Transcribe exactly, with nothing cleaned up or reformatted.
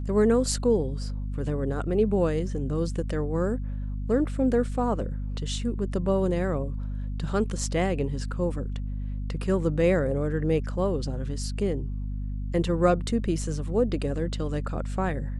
There were no schools, for there were not many boys, and those that there were learned from their father to shoot with the bow and arrow, to hunt the stag in his covert, to kill the bear in order to make clothes out of his skin, and to rub two pieces of wood together till they caught fire.